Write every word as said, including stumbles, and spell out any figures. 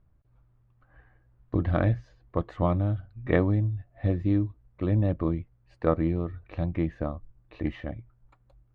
Bwdhaeth, Botswana, Gewyn, Heddiw, Glyn Ebwy, Storiwr, Llangeitho, Lleisiau.